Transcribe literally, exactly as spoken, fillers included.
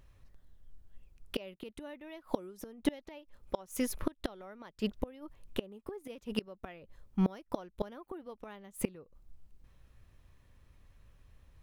কেৰ্কেটুৱাৰ দৰে সৰু জন্তু এটাই পঁচিছ ফুট তলৰ মাটিত পৰিও কেনেকৈ জীয়াই থাকিব পাৰে মই কল্পনাও কৰিব পৰা নাছিলোঁ।